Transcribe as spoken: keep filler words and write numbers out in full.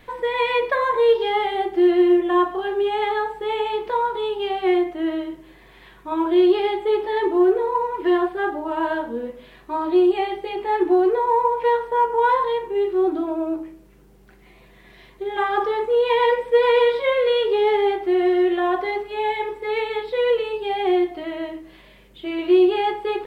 C'est Henriette, la première, c'est Henriette. Henriette, c'est un beau nom, verse à boire. Henriette, c'est un beau nom, verse à boire et buvons donc. La deuxième, c'est Juliette, la deuxième, c'est Juliette. Juliette, c'est